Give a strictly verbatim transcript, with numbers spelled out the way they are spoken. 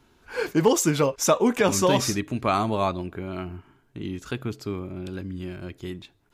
Mais bon, c'est genre, ça a aucun en sens. Temps, il fait des pompes à un bras, donc euh, il est très costaud, euh, l'ami euh, Cage.